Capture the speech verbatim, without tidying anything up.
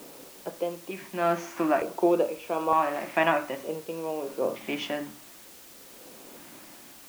attentiveness to like go the extra mile and like find out if there's anything wrong with your patient.